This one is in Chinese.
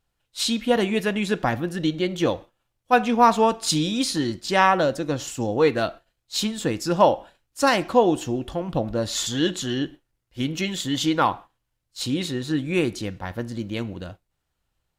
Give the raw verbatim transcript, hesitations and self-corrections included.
C P I 的月增率是 百分之零点九， 换句话说，即使加了这个所谓的薪水之后，再扣除通膨的实质平均时薪哦，其实是月减 百分之零点五 的。